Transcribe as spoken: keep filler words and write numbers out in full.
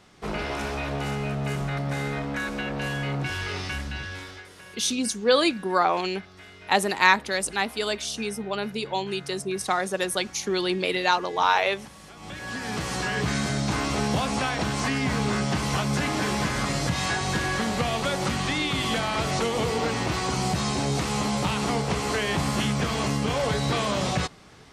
She's really grown as an actress, and I feel like she's one of the only Disney stars that has like truly made it out alive.